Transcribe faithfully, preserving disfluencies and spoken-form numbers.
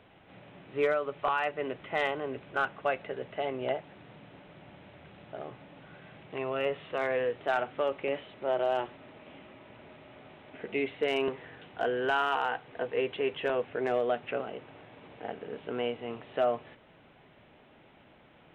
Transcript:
zero, the five, and the ten, and it's not quite to the ten yet. So, anyways, sorry that it's out of focus, but uh, producing a lot of H H O for no electrolyte. That is amazing. So.